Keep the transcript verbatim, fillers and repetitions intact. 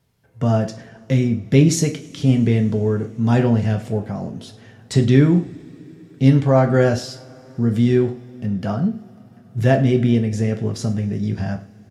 But a basic Kanban board might only have four columns: to do, in progress, review, and done. That may be an example of something that you have.